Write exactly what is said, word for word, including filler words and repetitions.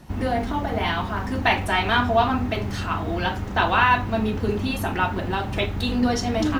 เดินเข้าไปแล้วค่ะคือแปลกใจมากเพราะว่ามันเป็นเขาแล้วแต่ว่ามันมีพื้นที่สำหรับเหมือนเราเทรคกิ้งด้วยใช่ไหมคะ